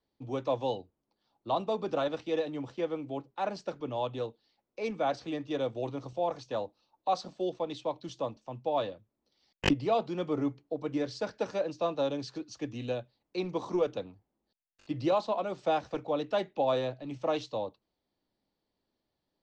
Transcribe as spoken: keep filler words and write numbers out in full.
Botawil. Landboubedrywighede in die omgewing word ernstig benadeel en werksgeleenthede word in gevaar gestel as gevolg van die swak toestand van paaie. Die D A doen 'n beroep op 'n deursigtige instandhoudingsskedule en begroting. Die D A sal aanhou veg vir kwaliteit paaie in die Vrystaat.